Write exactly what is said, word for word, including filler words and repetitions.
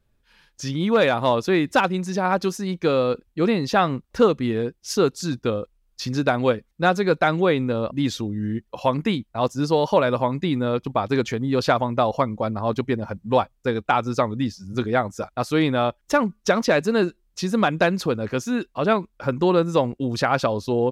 锦衣卫啦，所以乍听之下它就是一个有点像特别设置的情治单位。那这个单位呢隶属于皇帝，然后只是说后来的皇帝呢就把这个权力又下放到宦官，然后就变得很乱，这个大致上的历史是这个样子啊。那所以呢这样讲起来真的其实蛮单纯的，可是好像很多的这种武侠小说